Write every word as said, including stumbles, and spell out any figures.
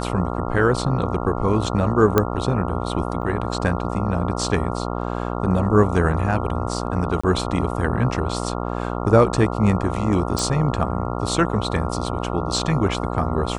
results from a comparison of the proposed number of representatives with the great extent of the United States, the number of their inhabitants, and the diversity of their interests, without taking into view at the same time the circumstances which will distinguish the Congress